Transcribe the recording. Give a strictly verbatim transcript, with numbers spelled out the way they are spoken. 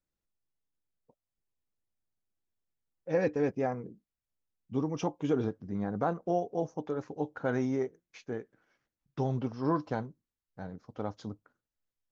Evet, evet, yani durumu çok güzel özetledin yani. Ben o o fotoğrafı, o kareyi işte dondururken, yani fotoğrafçılık